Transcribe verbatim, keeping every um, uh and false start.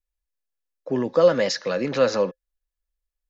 Col·locar la mescla dins les albardes.